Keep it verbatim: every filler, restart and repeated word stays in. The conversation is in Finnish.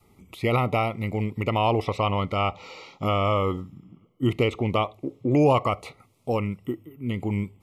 siellähän tämä, niin kuin, mitä mä alussa sanoin, tämä ö, yhteiskuntaluokat on niin kuin